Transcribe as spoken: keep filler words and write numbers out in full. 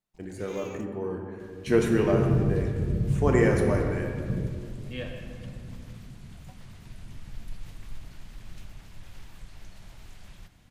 And he said a lot of people are just realizing today. Funny ass white man. Yeah.